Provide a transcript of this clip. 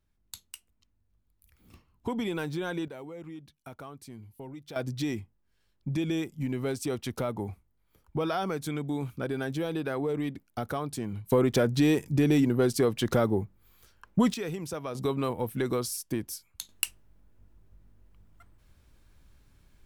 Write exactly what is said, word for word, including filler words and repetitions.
Who be the Nigerian leader wey read accounting for Richard J. Dele University of Chicago? Bola Ahmed Tinubu na the Nigerian leader wey read accounting for Richard J. Dele University of Chicago. Which year him serve as governor of Lagos State?